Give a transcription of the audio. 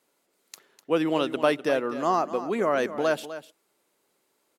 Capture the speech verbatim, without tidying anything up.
Whether you want to debate that or not, but we are a blessed